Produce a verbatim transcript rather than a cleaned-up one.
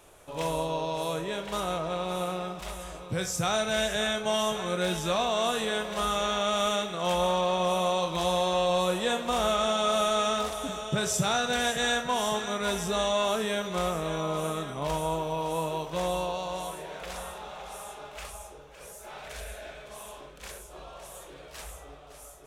آقای من پسر امام رضای من، آقای من پسر امام رضای من، آقای